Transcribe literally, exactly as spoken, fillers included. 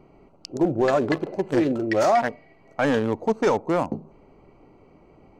이건 뭐야? 이것도 코스에 네. 있는 거야? 아니요, 이거 코스에 없고요.